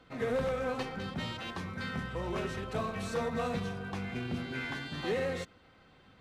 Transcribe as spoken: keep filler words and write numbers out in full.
Girl, oh well she talks so much. Yes.